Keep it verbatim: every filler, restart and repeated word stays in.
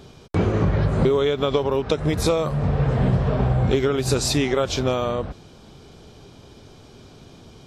Bila je jedna dobra utakmica, igrali se svi igrači na